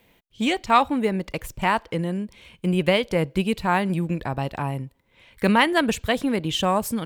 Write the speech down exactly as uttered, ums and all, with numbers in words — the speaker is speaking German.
Hier tauchen wir mit ExpertInnen in die Welt der digitalen Jugendarbeit ein. Gemeinsam besprechen wir die Chancen